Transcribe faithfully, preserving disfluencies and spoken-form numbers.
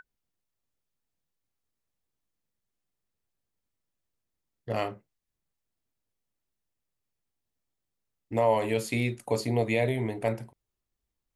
Ah, no, yo sí cocino diario y me encanta.